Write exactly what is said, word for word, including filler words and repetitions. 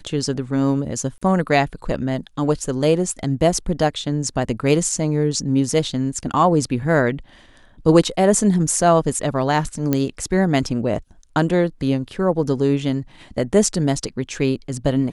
pictures of the room is of phonograph equipment on which the latest and best productions by the greatest singers and musicians can always be heard, but which Edison himself is everlastingly experimenting with, under the incurable delusion that this domestic retreat is but an